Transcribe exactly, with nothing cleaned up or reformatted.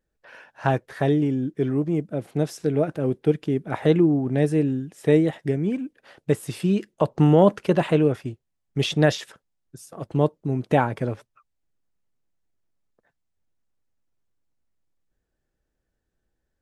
هتخلي ال- الرومي يبقى في نفس الوقت، او التركي يبقى حلو ونازل سايح جميل، بس فيه اطماط كده حلوة فيه، مش ناشفة، بس اطماط ممتعة كده في-